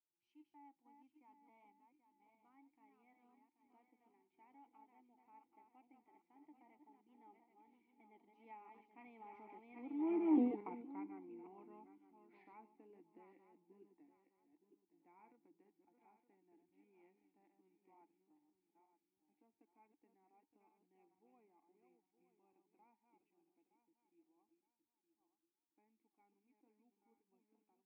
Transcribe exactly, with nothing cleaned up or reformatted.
Și pe poziția de bani, carieră, situație financiară, avem o carte foarte interesantă care combină energia arcanei majore turnul cu arcana minoră, șasele de bâte. Dar, vedeți, această energie este întoarsă. Această carte ne arată nevoia unei schimbări drastice în perspectivă, pentru că anumite lucruri vă sunt